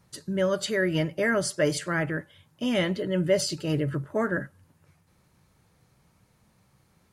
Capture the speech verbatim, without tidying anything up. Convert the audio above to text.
military and aerospace writer and an investigative reporter.